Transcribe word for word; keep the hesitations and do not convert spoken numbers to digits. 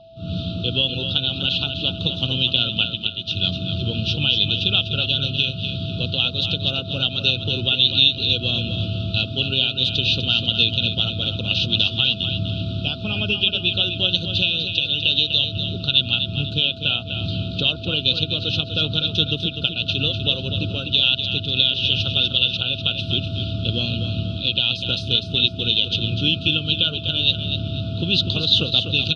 এবং ওখানে আমরা সাত লক্ষ ঘনমিটার মাটি কেটেছিলাম এবং সময় লেগেছিল। আপনারা জানেন যে গত আগস্টে করার পরে আমাদের কোরবানি ঈদ এবং পনেরোই আগস্টের সময় আমাদের এখানে পারাপারে কোনো অসুবিধা হয়নি। এখন আমাদের যেটা বিকল্প হচ্ছে চ্যানেলটা যেহেতু ওখানে মুখে একটা চর পড়ে গেছে, গত সপ্তাহে ওখানে চোদ্দ ফিট কাটা ছিল, পরবর্তী পর্যায়ে আজকে চলে আসছে সকালবেলা সাড়ে পাঁচ ফিট এবং এটা আস্তে আস্তে পলি পড়ে যাচ্ছে এবং দুই কিলোমিটার ওখানে খুবই খরস্রোত। আপনি